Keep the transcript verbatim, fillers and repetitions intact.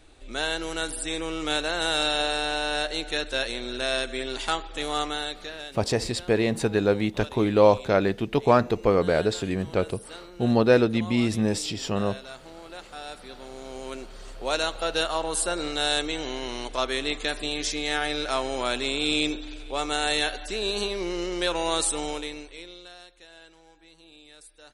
ما ننزل الملائكة إلا بالحق وما كان. Facessi esperienza della vita coi local e tutto quanto, poi vabbè, adesso è diventato un modello di business, ci sono ولقد أرسلنا من قبلك في شيع الأولين وما يأتيهم من رسول إلا